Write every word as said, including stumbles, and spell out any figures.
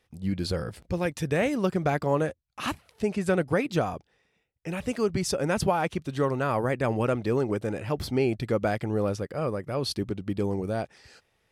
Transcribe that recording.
you deserve. But like today, looking back on it, I think he's done a great job. And I think it would be so, and that's why I keep the journal now. I write down what I'm dealing with, and it helps me to go back and realize like, oh, like that was stupid to be dealing with that.